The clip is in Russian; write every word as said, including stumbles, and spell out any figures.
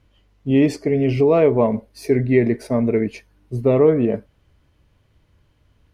Я искренне желаю вам, Сергей Александрович, здоровья.